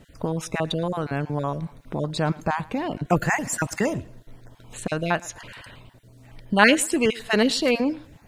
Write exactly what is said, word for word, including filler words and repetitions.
school schedule, and then we'll we'll jump back in. Okay, sounds good. So that's nice to be finishing